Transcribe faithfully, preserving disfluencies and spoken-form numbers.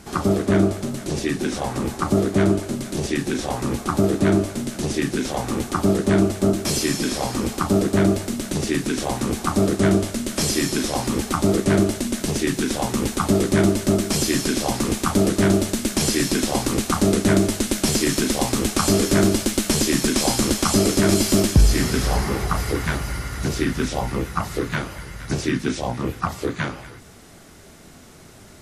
This is the song. This is the song. This is the song. This is the song. This is the song. This is the song. This is the song. This is the song. This is the song. This is the song. This is the song. This is the song of Africa. This is the song of Africa. This is the song of Africa. This is the song of Africa.